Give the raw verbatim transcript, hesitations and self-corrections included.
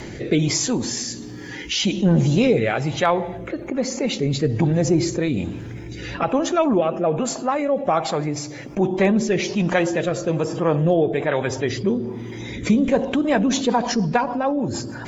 Pe Iisus și învierea, ziceau, cred că vestește niște Dumnezei străini. Atunci l-au luat, l-au dus la Areopag și au zis, putem să știm care este această învățătură nouă pe care o vestești tu? Fiindcă tu ne aduci ceva ciudat la auz.